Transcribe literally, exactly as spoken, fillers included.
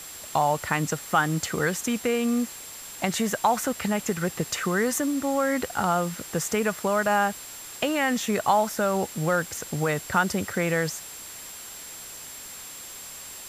all kinds of fun touristy things. And she's also connected with the tourism board of the state of Florida. And she also works with content creators.